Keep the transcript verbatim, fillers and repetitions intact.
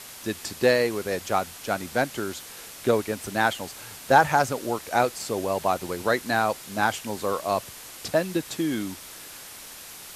did today, where they had John, Johnny Venters go against the Nationals. That hasn't worked out so well, by the way. Right now, Nationals are up ten to two